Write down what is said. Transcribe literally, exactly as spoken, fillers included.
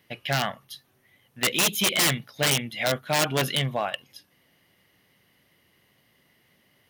account. The A T M claimed her card was invalid.